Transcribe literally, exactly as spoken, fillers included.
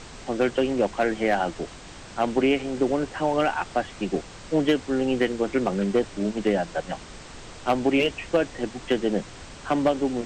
건설적인 역할을 해야 하고 안보리의 행동은 상황을 악화시키고 통제불능이 되는 것을 막는 데 도움이 돼야 한다며 안보리의 추가 대북 제재는 한반도